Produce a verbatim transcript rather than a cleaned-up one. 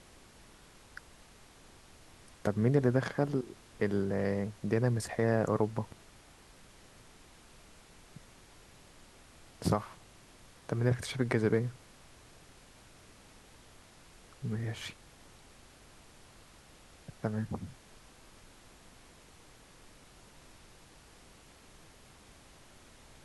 طب مين اللي دخل الديانة المسيحية أوروبا؟ صح. طب مين اللي اكتشف الجاذبية؟ ماشي. تمام.